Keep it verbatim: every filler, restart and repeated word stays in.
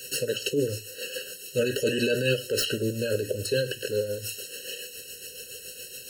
On les retrouve dans les produits de la mer parce que l'eau de mer les contient, toute la,